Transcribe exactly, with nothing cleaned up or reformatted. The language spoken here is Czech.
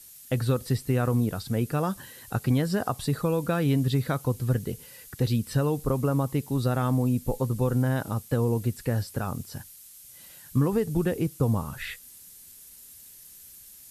exorcisty Jaromíra Smejkala a kněze a psychologa Jindřicha Kotvrdy, kteří celou problematiku zarámují po odborné a teologické stránce. Mluvit bude i Tomáš.